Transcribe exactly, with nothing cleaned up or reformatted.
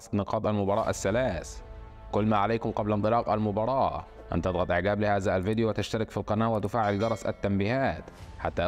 نقاط المباراة الثلاث. كل ما عليكم قبل انطلاق المباراة أن تضغط إعجاب لهذا الفيديو وتشترك في القناة وتفعل جرس التنبيهات حتى